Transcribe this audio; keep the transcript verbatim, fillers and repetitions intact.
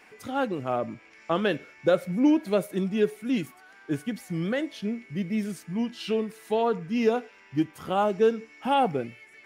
getragen haben. Amen. Das Blut, was in dir fließt, es gibt Menschen, die dieses Blut schon vor dir getragen haben.